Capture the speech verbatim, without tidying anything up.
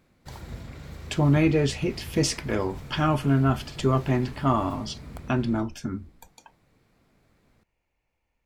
Tornadoes hit Fiskville, powerful enough to upend cars, and Melton.